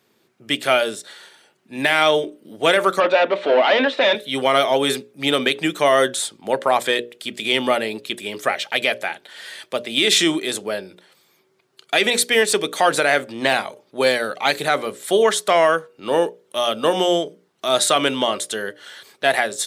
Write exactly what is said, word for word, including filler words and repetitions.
because now whatever cards I had before, I understand you want to always, you know, make new cards, more profit, keep the game running, keep the game fresh. I get that. But the issue is when I even experienced it with cards that I have now, where I could have a four-star nor, uh, normal uh, summon monster that has